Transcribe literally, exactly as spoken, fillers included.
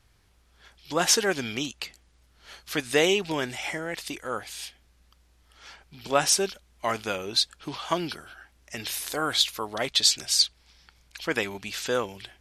Blessed are the meek, for they will inherit the earth. Blessed are those who hunger and thirst for righteousness, for they will be filled.